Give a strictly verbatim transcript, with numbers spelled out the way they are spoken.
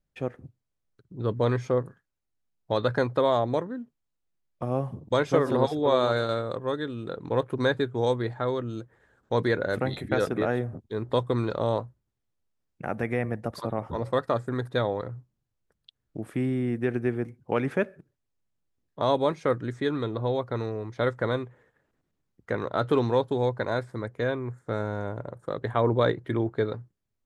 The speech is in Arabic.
شر. ذا بانشر. هو ده كان تبع مارفل. اه، بانشر اللي مسلسل بس هو هو مارفل. الراجل مراته ماتت وهو بيحاول. هو بي... بي... فرانك بي... كاسل، بي... ايوه. بينتقم ل... اه. لا، ده جامد ده انا بصراحة. اتفرجت على الفيلم بتاعه يعني. وفي دير ديفل، هو ليه فيلم؟ اه، بانشر ليه فيلم اللي هو كانوا مش عارف كمان. كانوا قتلوا مراته وهو كان قاعد في مكان ف... فبيحاولوا بقى يقتلوه كده.